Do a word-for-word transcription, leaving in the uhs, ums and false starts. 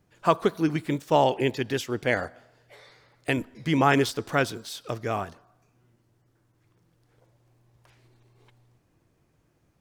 how quickly we can fall into disrepair and be minus the presence of God.